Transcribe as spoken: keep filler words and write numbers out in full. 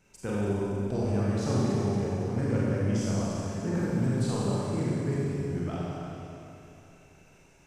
pohjaa ja sauniohjelma, mutta me ei missään vaiheessa. Me katsomme, että sauna on helvetin hyvä.